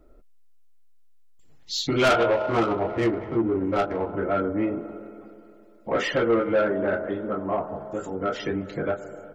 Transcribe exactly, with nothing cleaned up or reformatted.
بسم الله الرحمن الرحيم. الحمد لله رب العالمين، وأشهد أن لا إله إلا الله وحده لا شريك له،